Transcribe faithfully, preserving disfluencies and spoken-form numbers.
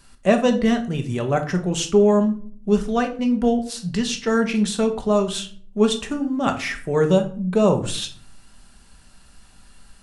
Evidently the electrical storm, with lightning bolts discharging so close, was too much for the ghost.